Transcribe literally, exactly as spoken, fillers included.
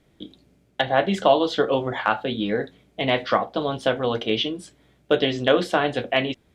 I've had these goggles for over half a year, and I've dropped them on several occasions, but there's no signs of any